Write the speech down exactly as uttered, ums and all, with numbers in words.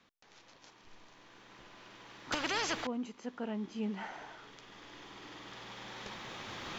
когда закончится карантин